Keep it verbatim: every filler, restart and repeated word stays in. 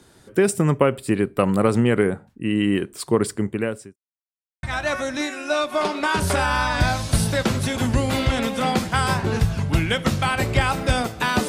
Тесты на Puppeteer, там, на размеры и скорость компиляции.